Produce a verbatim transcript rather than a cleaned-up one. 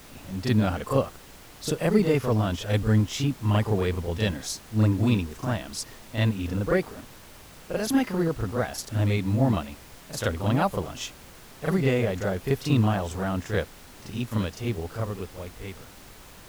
and didn't know how to cook. So every day for lunch, I'd bring cheap microwavable dinners, linguine with clams, and eat in the break room. But as my career progressed and I made more money, I started going out for lunch. Every day I'd drive fifteen miles round trip to eat from a table covered with white paper.